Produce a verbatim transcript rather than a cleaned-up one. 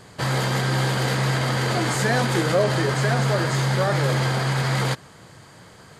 Doesn't sound too healthy. It sounds like it's struggling.